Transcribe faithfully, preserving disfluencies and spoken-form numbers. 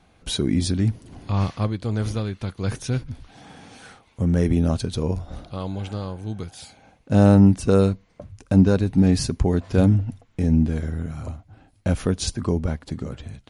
so easily. A aby to nevzdali tak ľahce. Or maybe not at all. A možná vôbec. And uh, and that it may support them in their uh, efforts to go back to Godhead.